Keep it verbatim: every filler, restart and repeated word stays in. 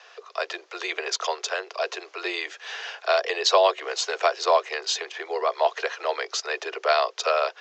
I didn't believe in its content. I didn't believe uh, in its arguments. And in fact, its arguments seemed to be more about market economics than they did about uh,